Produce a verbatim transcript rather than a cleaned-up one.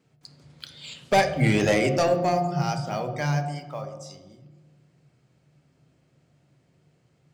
不如你都幫下手加啲句子